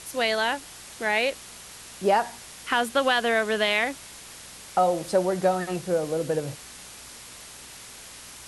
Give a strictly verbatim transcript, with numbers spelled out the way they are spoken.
Venezuela, right? Yep. How's the weather over there? Oh, so we're going through a little bit of